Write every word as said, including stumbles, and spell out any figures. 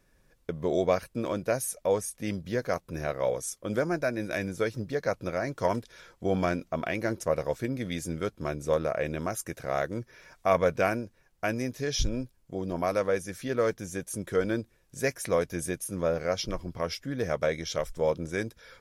beobachten und das aus dem Biergarten heraus. Und wenn man dann in einen solchen Biergarten reinkommt, wo man am Eingang zwar darauf hingewiesen wird, man solle eine Maske tragen, aber dann an den Tischen, wo normalerweise vier Leute sitzen können, sechs Leute sitzen, weil rasch noch ein paar Stühle herbeigeschafft worden sind,